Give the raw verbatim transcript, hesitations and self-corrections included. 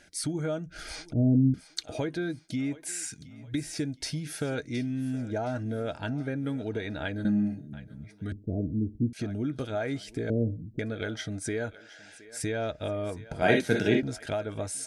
Zuhören. Ähm, heute geht's ein bisschen tiefer in ja eine Anwendung oder in einen, ich möchte sagen, Industrie vier Punkt null Bereich, der generell schon sehr, sehr äh, breit vertreten ist, gerade was